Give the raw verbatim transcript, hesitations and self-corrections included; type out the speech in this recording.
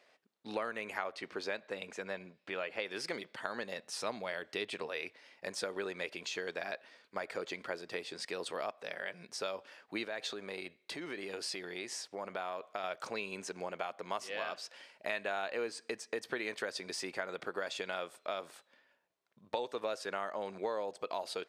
learning how to present things and then be like, hey, this is going to be permanent somewhere digitally. And so really making sure that my coaching presentation skills were up there. And so we've actually made two video series, one about uh, cleans and one about the muscle yeah. ups. And uh, it was, it's, it's pretty interesting to see kind of the progression of, of both of us in our own worlds, but also